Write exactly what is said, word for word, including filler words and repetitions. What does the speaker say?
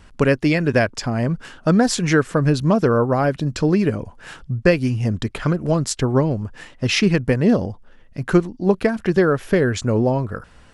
But at the end of that time, a messenger from his mother arrived in Toledo, begging him to come at once to Rome, as she had been ill, and could look after their affairs no longer.